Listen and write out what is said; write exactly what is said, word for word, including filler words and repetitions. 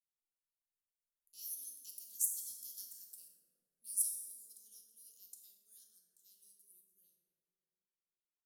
এওঁলোক একেটা স্থানতে নাথাকে, নিজৰ পশুধনক লৈ এঠাইৰ পৰা আন ঠাইলৈ ঘূৰি ফুৰে।